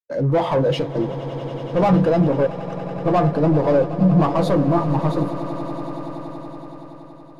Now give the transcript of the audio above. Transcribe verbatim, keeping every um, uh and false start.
الراحه والعيشه الحلوه. طبعا الكلام ده غلط، طبعا الكلام ده غلط مهما حصل، مهما حصل